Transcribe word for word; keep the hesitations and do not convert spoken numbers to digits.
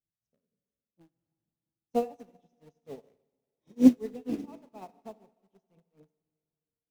So that's an interesting story. We're going to talk about a couple of interesting things